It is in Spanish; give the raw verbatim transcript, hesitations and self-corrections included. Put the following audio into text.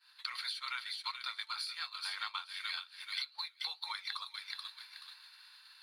Profesora, le importa demasiado la gramática y muy poco el contenido.